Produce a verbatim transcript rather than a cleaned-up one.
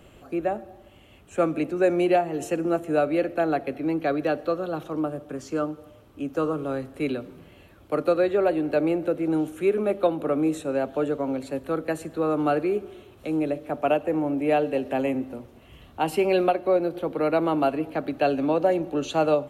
Su amplitud de miras, el ser una ciudad abierta en la que tienen cabida todas las formas de expresión y todos los estilos. Por todo ello, el Ayuntamiento tiene un firme compromiso de apoyo con el sector que ha situado en Madrid en el escaparate mundial del talento. Así, en el marco de nuestro programa Madrid Capital de Moda, impulsado